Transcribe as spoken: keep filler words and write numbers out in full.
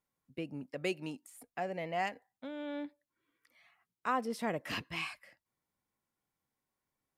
big the big meats. Other than that, mm, I'll just try to cut back.